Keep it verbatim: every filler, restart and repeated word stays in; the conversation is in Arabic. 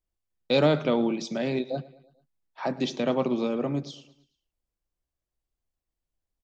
ايه رايك لو الاسماعيلي ده حد اشتراه برضه زي بيراميدز،